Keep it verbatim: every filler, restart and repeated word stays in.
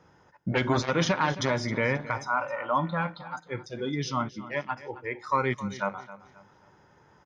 به گزارش الجزیره، قطر اعلام کرد که از ابتدای ژانویه از اوپک خارج می‌شود.